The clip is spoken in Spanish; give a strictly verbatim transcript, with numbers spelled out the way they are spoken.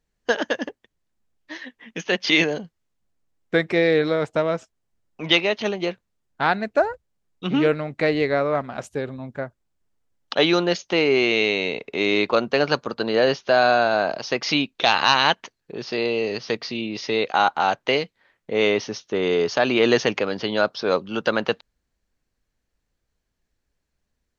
Está chido. ¿Tú en qué lo estabas? Llegué a Challenger. Ah, ¿neta? Yo Ujú. nunca he llegado a Master, nunca. Hay un este, eh, cuando tengas la oportunidad está Sexy Cat, ese Sexy C A A T, es este Sally, él es el que me enseñó abso- absolutamente